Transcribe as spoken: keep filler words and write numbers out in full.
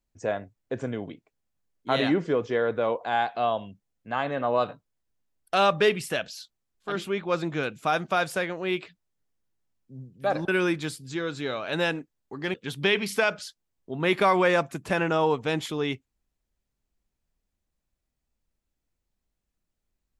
ten. It's a new week. How yeah. do you feel, Jared, though, at um nine and eleven? Uh, baby steps. First week wasn't good. Five and five second week. Better. Literally just zero zero. And then we're gonna just baby steps. We'll make our way up to ten and oh eventually.